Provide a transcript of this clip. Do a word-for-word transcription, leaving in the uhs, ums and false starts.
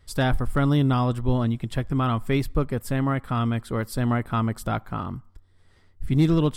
Staff are friendly and knowledgeable, and you can check them out on Facebook at Samurai Comics or at samurai comics dot com. If you need a little